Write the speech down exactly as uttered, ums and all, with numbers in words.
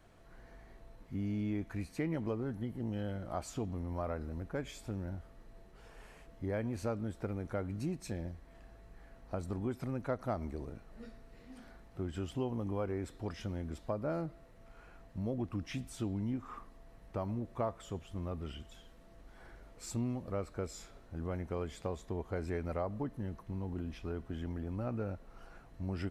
И крестьяне обладают некими особыми моральными качествами. И они, с одной стороны, как дети, а с другой стороны, как ангелы. То есть, условно говоря, испорченные господа могут учиться у них тому, как, собственно, надо жить. СМ, рассказ Льва Николаевича Толстого «Хозяин и работник», много ли человеку земли надо, мужик